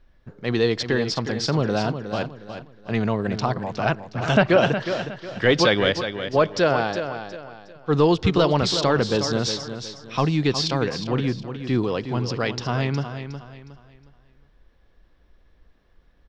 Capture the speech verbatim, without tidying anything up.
Maybe they've experienced something similar to that, but I don't even know we're going to talk about that. That's good. Great segue. What, uh, for those people that want to start a business, how do you get started? What do you do? Like, when's the right time?